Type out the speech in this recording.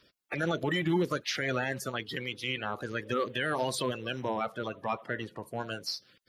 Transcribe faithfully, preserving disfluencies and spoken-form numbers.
And then like, what do you do with like Trey Lance and like Jimmy G now? Because like they're they're also in limbo after like Brock Purdy's performance.